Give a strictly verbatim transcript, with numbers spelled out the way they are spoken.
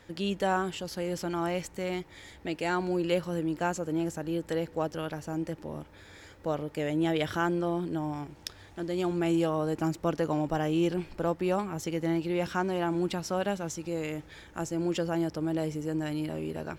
Yo soy de zona oeste, me quedaba muy lejos de mi casa, tenía que salir tres, cuatro horas antes por porque venía viajando, no, no tenía un medio de transporte como para ir propio, así que tenía que ir viajando y eran muchas horas, así que hace muchos años tomé la decisión de venir a vivir acá.